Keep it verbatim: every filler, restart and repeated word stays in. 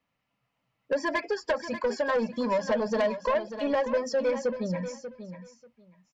Los efectos tóxicos son aditivos a los del alcohol y las benzodiazepinas.